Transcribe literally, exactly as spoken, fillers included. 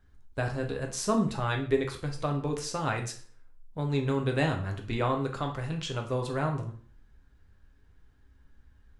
that had at some time been expressed on both sides, only known to them and beyond the comprehension of those around them.